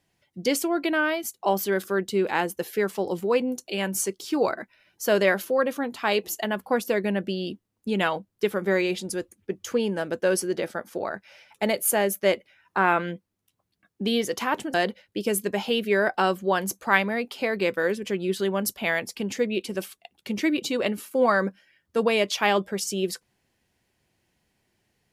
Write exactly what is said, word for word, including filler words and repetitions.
Disorganized, also referred to as the fearful avoidant, and secure. So there are four different types, and of course there are going to be, you know, different variations with between them, but those are the different four. And it says that um, these attachments are good because the behavior of one's primary caregivers, which are usually one's parents, contribute to the contribute to and form the way a child perceives